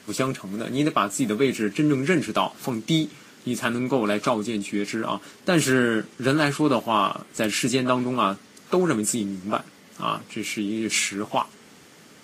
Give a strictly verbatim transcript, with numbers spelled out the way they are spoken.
不相成的，你得把自己的位置真正认识到，放低，你才能够来照见觉知啊。但是人来说的话，在世间当中啊，都认为自己明白啊，这是一个实话。